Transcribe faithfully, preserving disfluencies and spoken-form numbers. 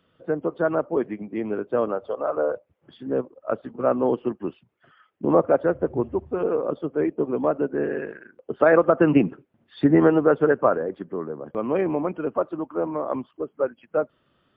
Se întorcea înapoi din, din rețeaua națională și ne asigura nouă surplusul. Numai că această conductă a suferit o grămadă de... s-a erodat în timp și nimeni nu vrea să o repare, aici e problema. Noi în momentul de față lucrăm, am scos la licitație